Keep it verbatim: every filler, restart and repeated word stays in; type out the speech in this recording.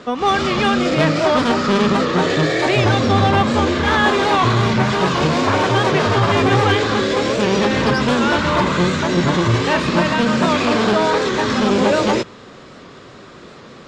Somos niños ni viejos, sino todo lo contrario. Han visto mi vergüenza, la escuela no nos gustó.